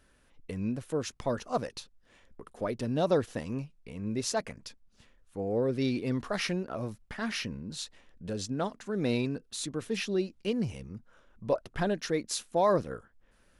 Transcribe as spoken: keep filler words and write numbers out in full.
in the first part of it, but quite another thing in the second. For the impression of passions does not remain superficially in him, but penetrates farther,